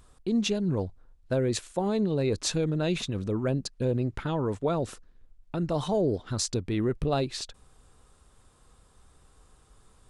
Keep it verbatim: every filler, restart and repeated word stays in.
In general, there is finally a termination of the rent-earning power of wealth, and the whole has to be replaced.